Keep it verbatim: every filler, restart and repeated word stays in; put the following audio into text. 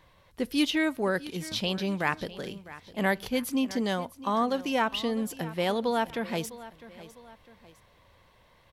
The future of work is changing rapidly, and our kids need to know all of the options available after high school.